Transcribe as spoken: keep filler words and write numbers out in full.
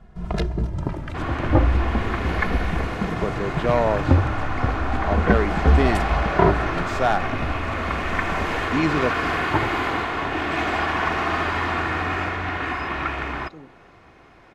but their jaws are very thin inside. These are the